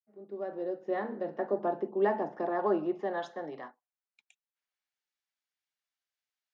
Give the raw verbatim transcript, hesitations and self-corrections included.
Puntu bat berotzean, bertako partikulak azkarrago higitzen hasten dira.